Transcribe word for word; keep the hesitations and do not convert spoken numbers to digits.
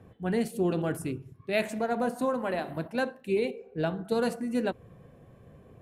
મને સોળ મળશે। તો એક્સ બરાબર સોળ મળ્યા, મતલબ કે લંબચોરસની જે